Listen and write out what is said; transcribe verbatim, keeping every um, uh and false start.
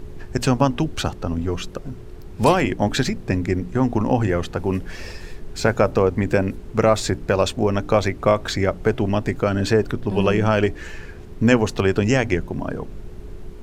Että se on vaan tupsahtanut jostain. Vai onko se sittenkin jonkun ohjausta, kun sä katsoit, miten Brassit pelasi vuonna kahdeksankymmentäkaksi ja Petu Matikainen seitsemänkymmentäluvulla mm. ihaili Neuvostoliiton jääkiekkomaajoukkoa.